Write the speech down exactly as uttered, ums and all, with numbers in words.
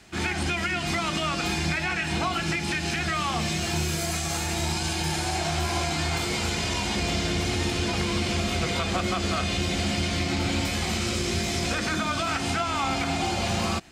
It's the real problem, and that is politics in general. This is our last song.